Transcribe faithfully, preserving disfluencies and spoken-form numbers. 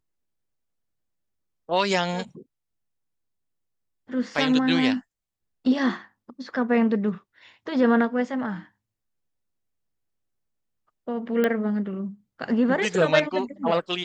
Oh, yang Terus terus Payung sama Teduh ya? iya, aku suka Payung Teduh. Itu zaman aku S M A. Populer banget dulu. Kak Givari Itu suka Payung zamanku Teduh nggak? awal kuli